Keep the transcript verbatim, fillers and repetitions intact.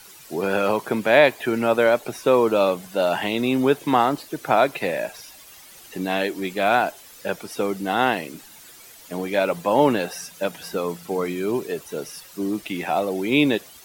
Welcome back to another episode of the Hanging with Monster podcast. Tonight we got episode nine, and we got a bonus episode for you. It's a spooky Halloween